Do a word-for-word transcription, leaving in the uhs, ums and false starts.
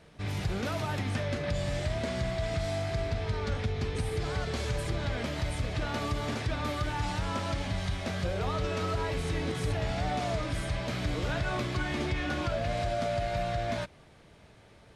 Nobody's there.